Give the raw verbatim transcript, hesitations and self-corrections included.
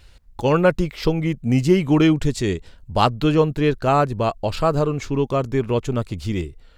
কর্ণাটিক সঙ্গীত নিজেই গড়ে উঠেছে বাদ্যযন্ত্রের কাজ বা অসাধারণ সুরকারদের রচনাকে ঘিরে।